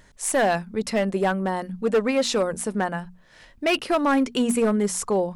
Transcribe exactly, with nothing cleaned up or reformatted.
"Sir," returned the young man, with a reassurance of manner, "make your mind easy on this score.